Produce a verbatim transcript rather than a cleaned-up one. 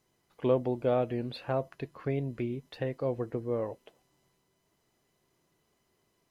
Global Guardians help the Queen Bee take over the world.